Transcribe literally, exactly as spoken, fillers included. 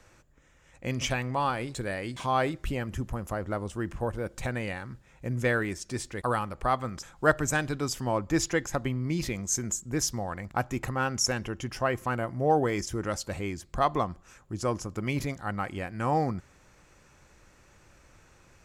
In Chiang Mai today, high P M two point five levels reported at ten a.m. in various districts around the province. Representatives from all districts have been meeting since this morning at the command centre to try find out more ways to address the haze problem. Results of the meeting are not yet known.